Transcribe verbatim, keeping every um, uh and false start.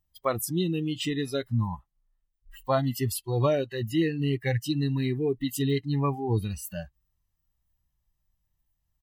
спортсменами через окно. В памяти всплывают отдельные картины моего пятилетнего возраста.